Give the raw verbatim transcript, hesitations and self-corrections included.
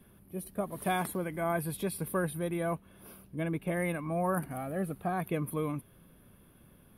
Just a couple tasks with it, guys. It's just the first video. I'm going to be carrying it more. Uh, there's a pack influence.